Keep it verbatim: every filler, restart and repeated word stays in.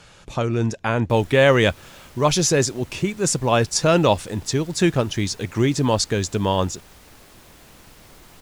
Poland and Bulgaria. Russia says it will keep the supplies turned off until the two countries agree to Moscow's demands.